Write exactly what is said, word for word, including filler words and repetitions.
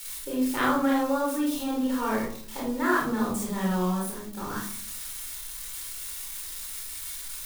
They found my lovely candy heart had not melted at all as I thought.